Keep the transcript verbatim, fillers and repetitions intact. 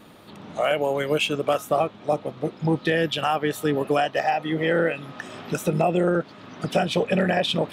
All right, well, we wish you the best luck, luck with Mooptij, and obviously we're glad to have you here, and just another potential international